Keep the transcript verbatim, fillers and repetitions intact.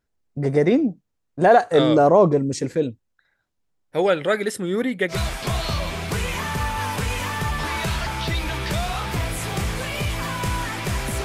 جاجارين. لا لا، اه، الراجل مش الفيلم. هو الراجل اسمه يوري جاجارين.